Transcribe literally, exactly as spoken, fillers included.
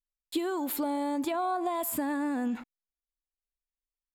You've learned your lesson.